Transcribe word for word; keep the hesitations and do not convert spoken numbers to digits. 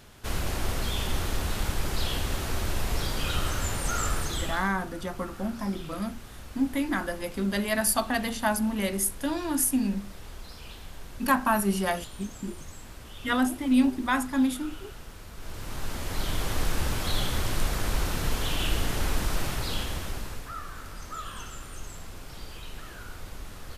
De acordo com o Talibã, não tem nada a ver. Aquilo dali era só para deixar as mulheres tão, assim, incapazes de agir, e elas teriam que, basicamente,